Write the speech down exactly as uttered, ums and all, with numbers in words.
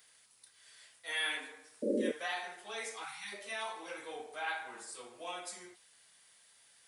And get back in place. On head count, we're going to go backwards. So one, two,